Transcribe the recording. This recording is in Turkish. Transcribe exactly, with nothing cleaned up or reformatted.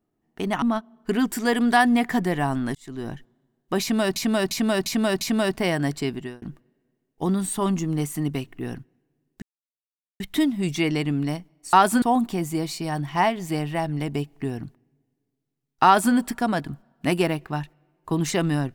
Beni ama hırıltılarımdan ne kadar anlaşılıyor. Başımı öçümü öçümü öçümü öçümü öte yana çeviriyorum. Onun son cümlesini bekliyorum. Bütün hücrelerimle, ağzını son kez yaşayan her zerremle bekliyorum. Ağzını tıkamadım. Ne gerek var? Konuşamıyor